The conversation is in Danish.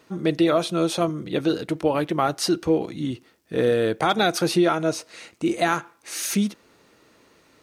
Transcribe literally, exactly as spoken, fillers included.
Men det er også noget, som jeg ved, at du bruger rigtig meget tid på i øh, partnerregi, Anders. Det er feed.